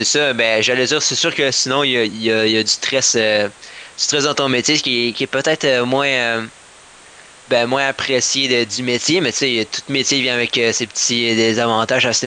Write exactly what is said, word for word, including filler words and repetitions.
C'est ça, ben j'allais dire, c'est sûr que sinon il y a, il y a, il y a du stress euh, du stress dans ton métier qui est, qui est peut-être euh, moins euh, ben moins apprécié de, du métier, mais tu sais, tout métier vient avec euh, ses petits désavantages à ce